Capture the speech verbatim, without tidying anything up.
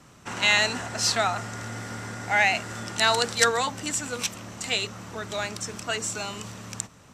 and a straw. Alright, now with your rolled pieces of tape, we're going to place them